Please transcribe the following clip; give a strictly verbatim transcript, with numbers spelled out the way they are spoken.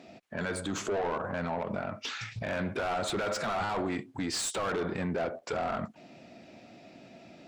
and let's do four and all of that. And uh, so that's kind of how we, we started in that, uh,